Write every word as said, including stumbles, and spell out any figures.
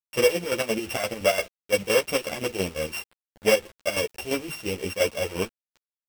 today we're going to be talking about the bear case on the demons. What uh, here we see it is like a